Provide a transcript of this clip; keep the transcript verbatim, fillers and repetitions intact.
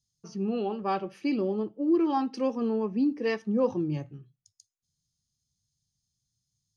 Moarn waard op Flylân in oere lang troch inoar wynkrêft njoggen metten.